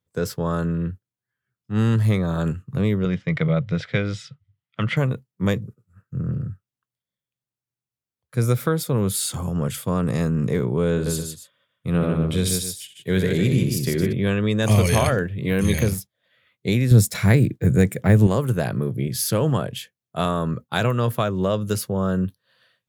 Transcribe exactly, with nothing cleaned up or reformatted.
This one. Mm, hang on. Let me really think about this because I'm trying to... my. Mm. Because the first one was so much fun, and it was, you know, you know just, just it was eighties, dude. You know what I mean? That's oh, what's yeah. hard. You know what I mean? Because yeah. eighties was tight. Like I loved that movie so much. Um, I don't know if I love this one